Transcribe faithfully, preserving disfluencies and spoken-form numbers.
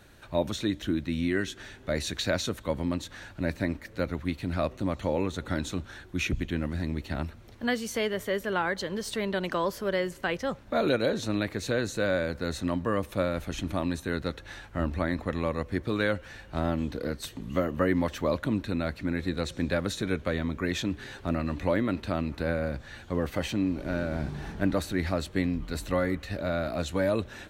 obviously through the years by successive governments, and I think that if we can help them at all as a council, we should be doing everything we can. And as you say, this is a large industry in Donegal, so it is vital. Well, it is, and like it says, uh, there's a number of uh, fishing families there that are employing quite a lot of people there, and it's very, very much welcomed in a community that's been devastated by immigration and unemployment, and uh, our fishing uh, industry has been destroyed uh, as well.